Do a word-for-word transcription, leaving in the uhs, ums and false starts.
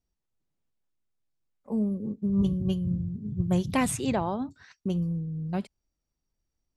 Ừ, mình mình mấy ca sĩ đó mình nói